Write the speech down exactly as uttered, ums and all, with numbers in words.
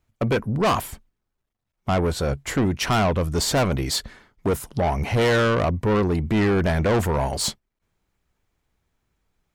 a bit rough. I was a true child of the seventies, with long hair, a burly beard, and overalls.